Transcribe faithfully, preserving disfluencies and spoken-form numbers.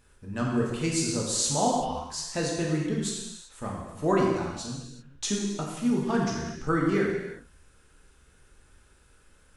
The number of cases of smallpox has been reduced from forty thousand to a few hundred per year.